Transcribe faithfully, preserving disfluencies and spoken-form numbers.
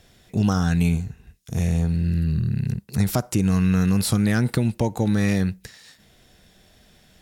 umani. Ehm, infatti non, non so neanche un po' come